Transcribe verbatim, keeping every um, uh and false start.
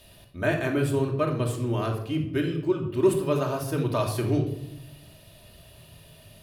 میں ایمیزون پر مصنوعات کی بالکل درست وضاحت سے متاثر ہوں۔